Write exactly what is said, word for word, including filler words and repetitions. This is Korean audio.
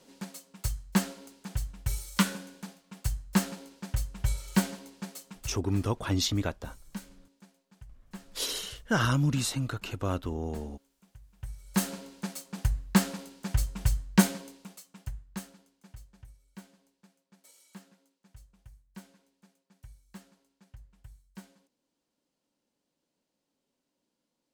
조금 더 관심이 갔다. 아무리 생각해봐도